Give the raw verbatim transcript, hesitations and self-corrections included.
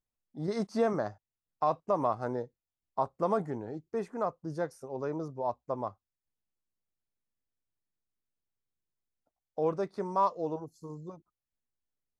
Ye- Hiç yeme. Atlama hani atlama günü. İlk beş gün atlayacaksın. Olayımız bu atlama. Oradaki ma olumsuzluk.